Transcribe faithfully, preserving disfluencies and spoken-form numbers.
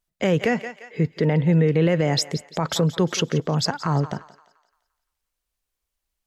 Eikö? Hyttynen hymyili leveästi paksun tupsupiponsa alta.